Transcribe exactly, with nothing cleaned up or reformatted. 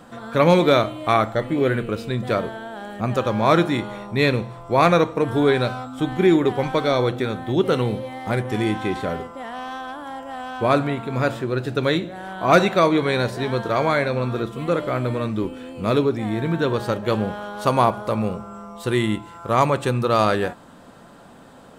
క్రమముగా ఆ కపివరుని ప్రశ్నించారు. అంతట మారుతి, నేను వానర ప్రభువైన సుగ్రీవుడు పంపగా వచ్చిన దూతను అని తెలియచేశాడు. వాల్మీకి మహర్షి విరచితమై ఆదికావ్యమైన శ్రీమద్ రామాయణమునందరి సుందరకాండమునందు నలువది ఎనిమిదవ సర్గము సమాప్తము. శ్రీ రామచంద్రాయ